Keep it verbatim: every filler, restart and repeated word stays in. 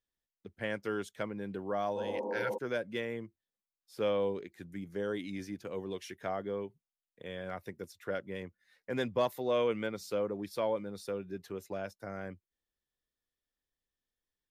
the Panthers coming into Raleigh oh. after that game. So it could be very easy to overlook Chicago. And I think that's a trap game. And then Buffalo and Minnesota. We saw what Minnesota did to us last time.